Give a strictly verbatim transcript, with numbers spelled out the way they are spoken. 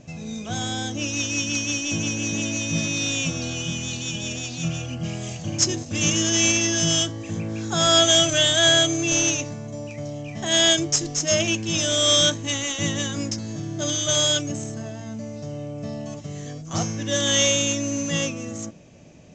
To feel you all around me, and to take your hand along the sand. Up at